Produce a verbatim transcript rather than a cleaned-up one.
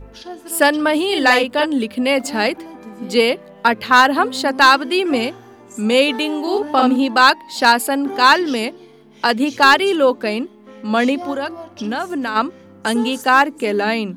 Sanamahi lichen लिखने छथि जे अठारहम शताब्दीमे मेइडिंगु पम्हीबाक शासनकालमे अधिकारी लोकनि मणिपुरक नव नाम अङ्गीकार कयलनि।